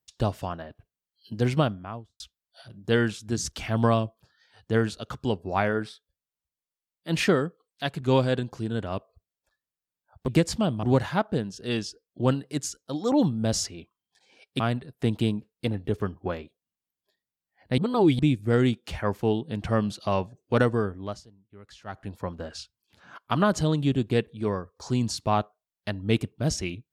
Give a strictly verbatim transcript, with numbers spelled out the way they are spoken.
stuff on it. There's my mouse. There's this camera. There's a couple of wires. And sure, I could go ahead and clean it up. But gets my mind. What happens is when it's a little messy, I mind thinking in a different way. Now, even though you be very careful in terms of whatever lesson you're extracting from this, I'm not telling you to get your clean spot and make it messy.